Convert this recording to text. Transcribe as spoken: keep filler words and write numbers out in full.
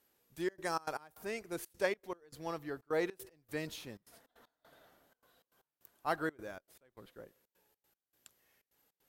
Dear God, I think the stapler is one of your greatest inventions. I agree with that. Stapler's great.